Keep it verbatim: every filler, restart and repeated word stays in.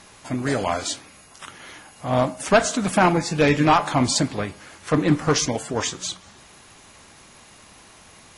often realize. Uh, threats to the family today do not come simply from impersonal forces.